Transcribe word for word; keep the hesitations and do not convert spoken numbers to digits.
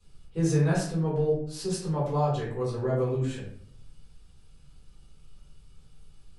His inestimable system of logic was a revolution.